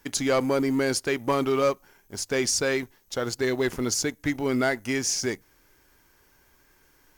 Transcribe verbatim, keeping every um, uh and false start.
Get to y'all money, man. Stay bundled up and stay safe. Try to stay away from the sick people and not get sick.